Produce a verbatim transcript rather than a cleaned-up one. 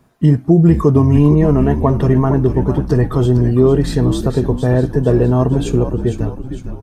Il pubblico dominio non è quanto rimane dopo che tutte le cose migliori siano state coperte dalle norme sulla proprietà.